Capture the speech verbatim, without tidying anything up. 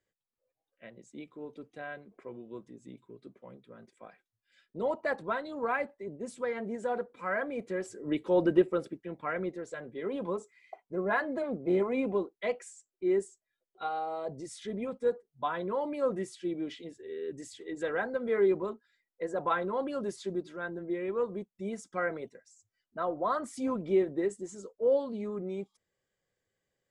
n is equal to ten, probability is equal to zero point two five. Note that when you write it this way, and these are the parameters, recall the difference between parameters and variables, the random variable x is uh, distributed, binomial distribution is, uh, is a random variable, is a binomial distributed random variable with these parameters. Now, once you give this, this is all you need